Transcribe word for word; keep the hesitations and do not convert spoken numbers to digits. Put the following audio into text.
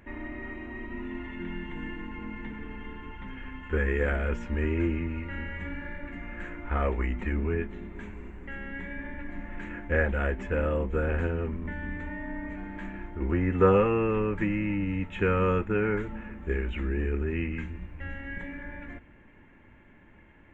They ask me how we do it, and I tell them we love each other. There's really